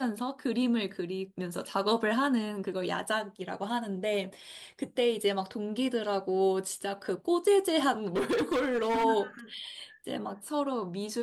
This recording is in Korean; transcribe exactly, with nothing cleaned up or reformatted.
하면서 그림을 그리면서 작업을 하는 그걸 야작이라고 하는데 그때 이제 막 동기들하고 진짜 그 꼬재재한 몰골로 이제 막 서로 미술